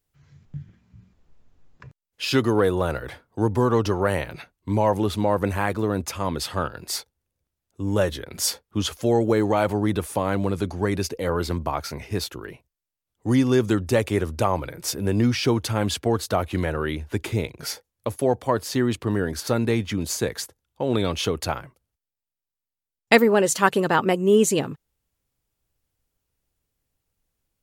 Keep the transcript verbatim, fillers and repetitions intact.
Sugar Ray Leonard, Roberto Duran, Marvelous Marvin Hagler, and Thomas Hearns. Legends, whose four-way rivalry defined one of the greatest eras in boxing history. Relive their decade of dominance in the new Showtime sports documentary, The Kings, a four-part series premiering Sunday, June sixth, only on Showtime. Everyone is talking about magnesium.